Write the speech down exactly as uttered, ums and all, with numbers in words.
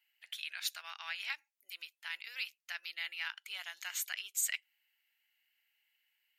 kiinnostava aihe, nimittäin yrittäminen, ja tiedän tästä itse